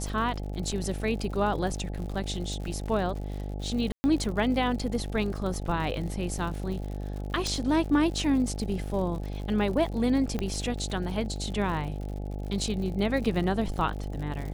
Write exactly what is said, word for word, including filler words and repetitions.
was hot, and she was afraid to go out lest her complexion should be spoiled, she needed only to run down to the spring close by and say softly, "I should like my churns to be full, and my wet linen to be stretched on the hedge to dry," and she need never give another thought to the matter.